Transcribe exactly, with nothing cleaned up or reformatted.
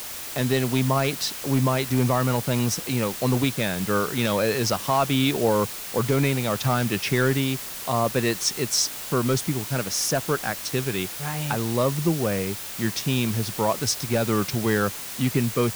and then we might we might do environmental things, you know, on the weekend, or you know, as a hobby, or or donating our time to charity. Uh, but it's it's for most people kind of a separate activity. Right. I love the way your team has brought this together to where you can both